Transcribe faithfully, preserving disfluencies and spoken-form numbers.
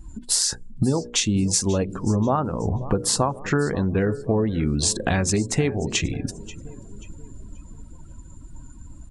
milk cheese like Romano, but softer and therefore used as a table cheese.